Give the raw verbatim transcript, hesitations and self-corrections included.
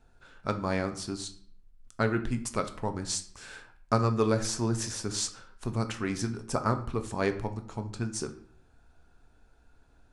And my answers. I repeat that promise, and am the less solicitous for that reason to amplify upon the contents of